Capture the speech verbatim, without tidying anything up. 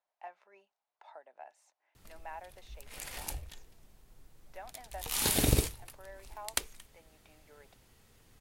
every part of us, no matter the shape or size. Don't invest more in your temporary house than you do your